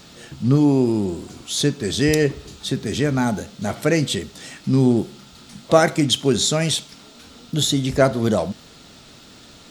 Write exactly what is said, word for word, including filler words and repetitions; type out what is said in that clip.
no C T G, C T G nada, na frente, no Parque de Exposições do Sindicato Rural.